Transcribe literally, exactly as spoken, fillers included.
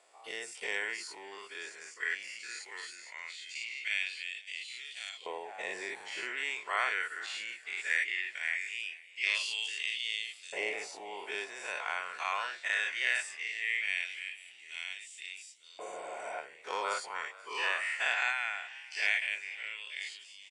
in Carey School of Business, where he teaches courses on strategic management and human capital, and is a contributing writer for Chief Executive Magazine. He also holds an M B A in the School of Business at Island College and a B S in Engineering Management from the United States. Uh, go West Point. Yeah. Jack has incredible expertise.